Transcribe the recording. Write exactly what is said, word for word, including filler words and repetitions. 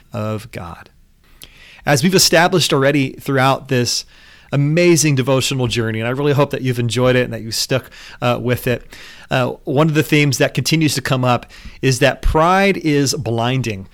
of God. As we've established already throughout this amazing devotional journey, and I really hope that you've enjoyed it and that you stuck uh, with it. Uh, one of the themes that continues to come up is that pride is blinding.